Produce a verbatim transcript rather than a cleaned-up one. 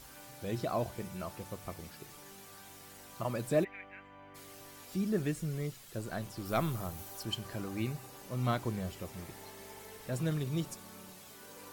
welche auch hinten auf der Verpackung steht. Warum erzähle ich euch das? Viele wissen nicht, dass es einen Zusammenhang zwischen Kalorien und Makronährstoffen gibt. Das ist nämlich nichts